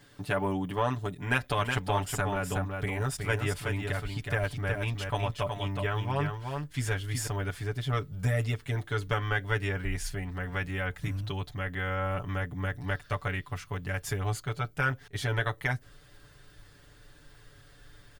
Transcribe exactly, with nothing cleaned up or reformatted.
nagyjából úgy van, hogy ne tarts a bankszámládon pénzt, vegyél fel inkább hitelt, mert nincs kamata, ingyen van, fizess vissza majd a fizetésről, de egyébként közben meg vegyél részvényt, meg vegyél kriptót, meg, meg, meg, meg takarékoskodjál célhoz kötötten, és ennek a kettő